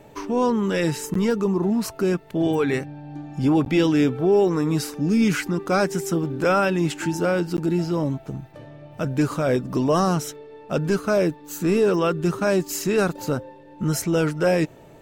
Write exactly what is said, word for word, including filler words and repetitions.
пшенное снегом русское поле. Его белые волны неслышно катятся вдали и исчезают за горизонтом. Отдыхает глаз, отдыхает тело, отдыхает сердце, наслаждаясь